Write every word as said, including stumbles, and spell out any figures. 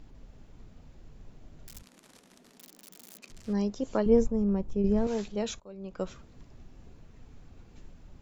найти полезные материалы для школьников